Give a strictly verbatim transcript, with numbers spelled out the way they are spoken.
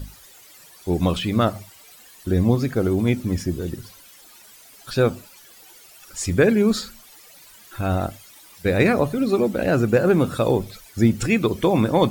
או מרשימה למוזיקה לאומית מסיבליוס. עכשיו, סיבליוס, הבעיה, או אפילו זו לא בעיה, זה בעיה במרכאות. זה הטריד אותו מאוד,